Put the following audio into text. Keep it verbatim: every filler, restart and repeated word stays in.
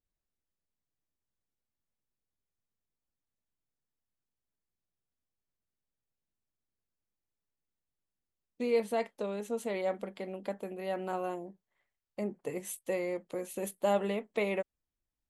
Sí, exacto, eso sería porque nunca tendría nada en- este, pues estable,